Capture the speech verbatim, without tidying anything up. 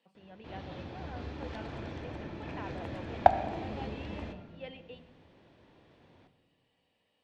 assim, amigável, ele não, não foi nada, não foi nada, não foi nada. E ele,